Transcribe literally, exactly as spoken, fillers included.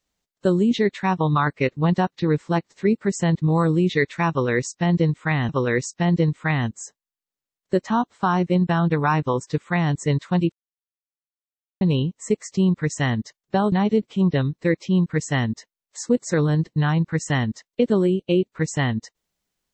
The leisure travel market went up to reflect three percent more leisure travelers spend in France. Spend in France. The top five inbound arrivals to France in twenty twenty, sixteen percent. United Kingdom, thirteen percent. Switzerland, nine percent. Italy, eight percent.